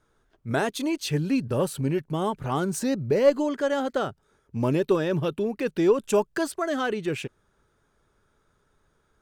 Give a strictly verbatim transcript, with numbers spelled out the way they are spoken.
મેચની છેલ્લી દસ મિનિટમાં ફ્રાન્સે બે ગોલ કર્યા હતા! મને તો એમ હતું કે તેઓ ચોક્કસપણે હારી જશે.